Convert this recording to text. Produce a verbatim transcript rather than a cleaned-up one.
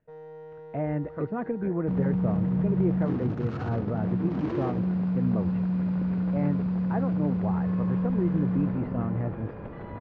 And it's not going to be one of their songs. It's going to be a cover they did of uh, the Bee Gees song In Motion. And I don't know why, but for some reason the Bee Gees song has this